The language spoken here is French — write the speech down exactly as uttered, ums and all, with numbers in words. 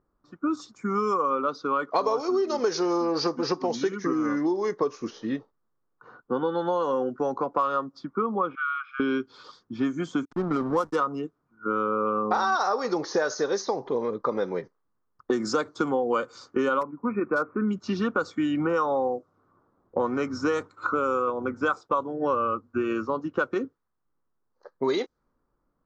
Un petit peu, si tu veux. Là, c'est vrai que... Ah bah oui, oui, non, mais je, je, je pensais que tu... Oui, oui, pas de souci. Non, non, non, non, on peut encore parler un petit peu. Moi, j'ai, j'ai vu ce film le mois dernier. Euh... Ah, ah oui, donc c'est assez récent, toi, quand même, oui. Exactement, ouais. Et alors, du coup, j'étais assez mitigé parce qu'il met en, en, exerce, euh, en exerce pardon, euh, des handicapés. Oui.